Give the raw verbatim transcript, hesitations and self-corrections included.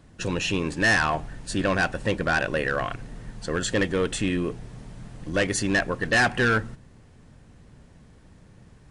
machines now, so you don't have to think about it later on. So we're just going to go to Legacy Network Adapter,